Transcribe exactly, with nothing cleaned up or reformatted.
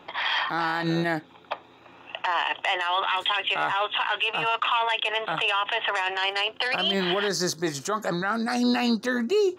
On. Uh, and I'll I'll talk to you. Uh, I'll t I'll give you uh, a call. I get into uh, the office around nine nine thirty. I mean, what is this bitch drunk? I'm around nine nine thirty.